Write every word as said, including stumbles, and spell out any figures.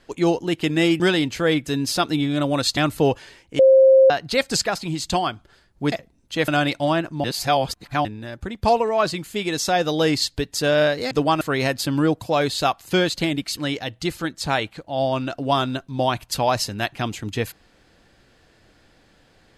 your liquor need. Really intrigued and something you're going to want to stand for. Uh, Jeff discussing his time with Jeff and only Iron Midas, how, how a pretty polarising figure to say the least, but uh, yeah, the one where he had some real close-up, first-hand, a different take on one Mike Tyson. That comes from Jeff.